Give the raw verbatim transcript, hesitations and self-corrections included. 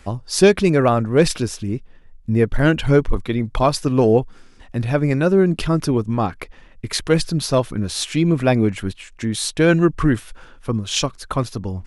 circling around restlessly in the apparent hope of getting past the law and having another encounter with Mike, expressed himself in a stream of language which drew stern reproof from the shocked constable.